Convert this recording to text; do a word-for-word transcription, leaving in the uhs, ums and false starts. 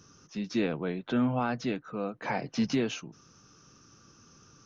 棘芥为真花介科凯棘芥属。